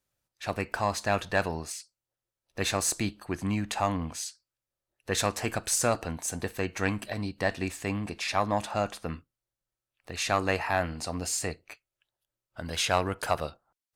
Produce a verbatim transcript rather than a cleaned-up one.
shall they cast out devils, they shall speak with new tongues, they shall take up serpents, and if they drink any deadly thing, it shall not hurt them. They shall lay hands on the sick, and they shall recover.